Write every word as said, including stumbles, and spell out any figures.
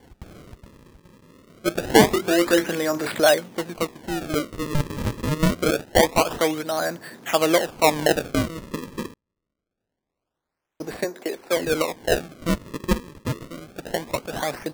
With the four foot boards openly on display, visitors the four parts gold and iron have a lot of fun medicine. The synth kit filled a lot of fun. The ten parts of house